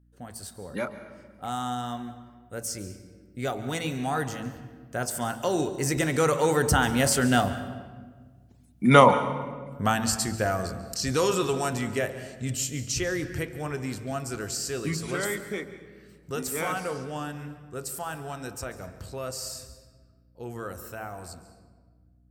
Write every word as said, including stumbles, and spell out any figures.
points to score. Yep. Um, let's see. You got winning margin. That's fun. Oh, is it going to go to overtime? Yes or no? No. Minus two thousand. See, those are the ones you get. You you cherry pick one of these ones that are silly. You so cherry let's, pick. Let's yes. find a one. Let's find one that's like a plus over a thousand.